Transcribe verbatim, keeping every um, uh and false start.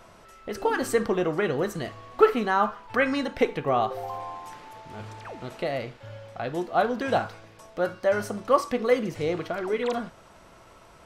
It's quite a simple little riddle, isn't it? Quickly now, bring me the pictograph. Okay, I will I will do that. But there are some gossiping ladies here which I really want to